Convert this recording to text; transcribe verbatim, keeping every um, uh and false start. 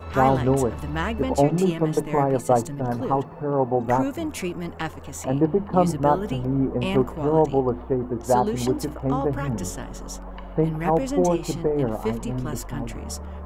Highlights of the MagMentor T M S therapy system include proven treatment efficacy, usability, and quality, solutions for all practice sizes, and representation in fifty plus countries,